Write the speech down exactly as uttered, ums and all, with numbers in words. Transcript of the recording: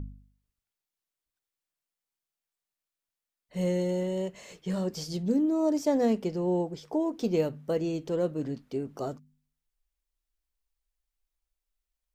へえ、いや、私自分のあれじゃないけど、飛行機でやっぱりトラブルっていうか、